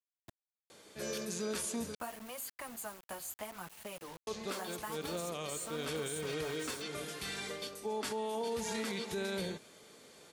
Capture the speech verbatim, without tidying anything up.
Per més que ens entestem a fer-ho, les dades són tossudes.